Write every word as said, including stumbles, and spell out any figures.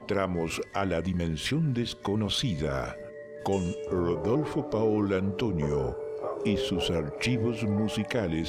Entramos a la dimensión desconocida con Rodolfo Paolo Antonio y sus archivos musicales